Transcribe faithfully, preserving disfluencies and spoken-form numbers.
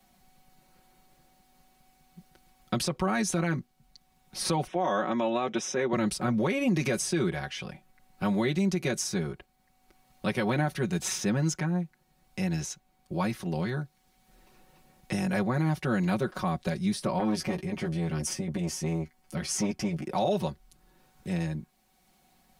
I'm surprised that I'm, so far, I'm allowed to say what I'm, I'm waiting to get sued, actually. I'm waiting to get sued. Like I went after the Simmons guy and his wife lawyer. And I went after another cop that used to always get interviewed on C B C or C T V, all of them. And